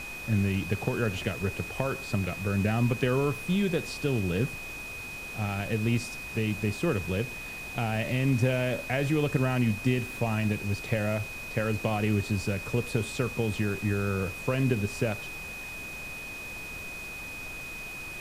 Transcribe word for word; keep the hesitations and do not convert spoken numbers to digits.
and the, the courtyard just got ripped apart. Some got burned down, but there were a few that still live. Uh, at least they, they sort of lived. Uh, and uh, as you were looking around, you did find that it was Terra, Terra's body, which is uh, Calypso Circles, your, your friend of the Sept.